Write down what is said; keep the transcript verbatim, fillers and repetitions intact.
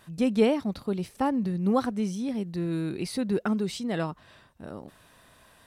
guéguerre entre les fans de Noir Désir et, de, et ceux de Indochine. Alors, euh,